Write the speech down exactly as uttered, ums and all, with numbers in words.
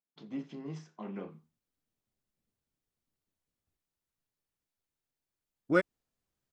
qui définissent un homme. Ouais.